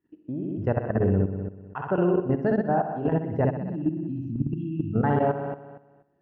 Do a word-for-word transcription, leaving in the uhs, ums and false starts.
ఈ జరగలేదు. అసలు నిజంగా ఇలాంటి జరిగి ఉన్నాయా?